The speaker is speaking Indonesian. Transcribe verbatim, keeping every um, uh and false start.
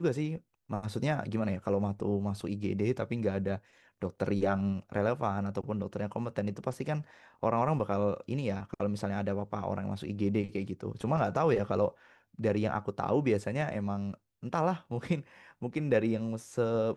juga sih. Maksudnya gimana ya, kalau mau tuh masuk I G D tapi nggak ada dokter yang relevan ataupun dokter yang kompeten, itu pasti kan orang-orang bakal ini ya, kalau misalnya ada apa-apa orang yang masuk I G D kayak gitu. Cuma nggak tahu ya, kalau dari yang aku tahu biasanya emang entahlah, mungkin mungkin dari yang se